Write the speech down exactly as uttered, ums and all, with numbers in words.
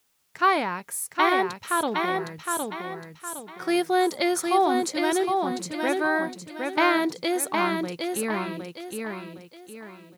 kayaks, kayaks and paddleboards. And paddleboards. paddleboards. Cleveland is Cleveland home to an important river, river and is on Lake Erie.